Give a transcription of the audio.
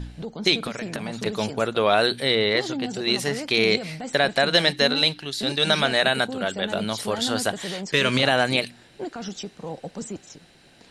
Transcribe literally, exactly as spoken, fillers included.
Sí, correctamente, concuerdo al eh, eso que tú dices, que tratar de meter la inclusión de una manera natural, ¿verdad? No forzosa. Pero mira, Daniel,